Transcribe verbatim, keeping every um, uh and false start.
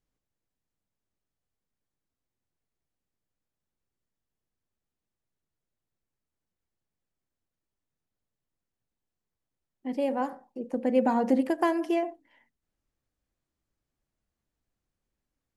अरे वाह, ये तो बड़ी बहादुरी का काम किया।